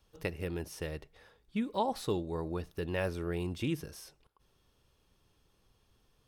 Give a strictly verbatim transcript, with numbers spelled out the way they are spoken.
looked at him and said, "You also were with the Nazarene Jesus."